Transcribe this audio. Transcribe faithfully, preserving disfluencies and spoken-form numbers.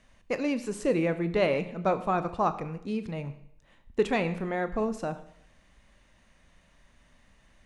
It leaves the city every day about five o'clock in the evening. The train for Mariposa.